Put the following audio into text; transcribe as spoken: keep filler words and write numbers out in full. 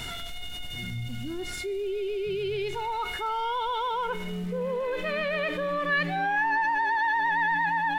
Je suis encore tous les jours